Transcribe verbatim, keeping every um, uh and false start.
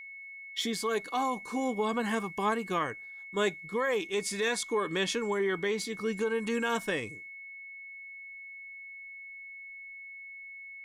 She's like, oh, cool. Well, I'm going to have a bodyguard. I'm like, great. It's an escort mission where you're basically going to do nothing.